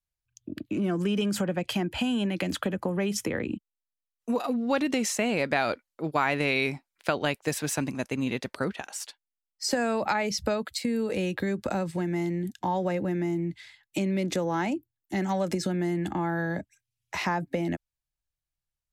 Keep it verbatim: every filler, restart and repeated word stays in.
you know, leading sort of a campaign against critical race theory. What did they say about why they felt like this was something that they needed to protest? So I spoke to a group of women, all white women, in mid-July, and all of these women are have been